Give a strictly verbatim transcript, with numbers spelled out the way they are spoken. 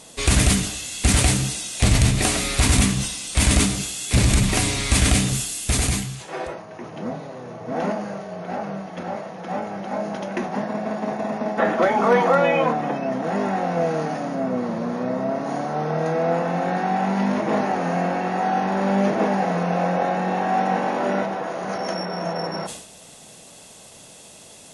Green, green, green.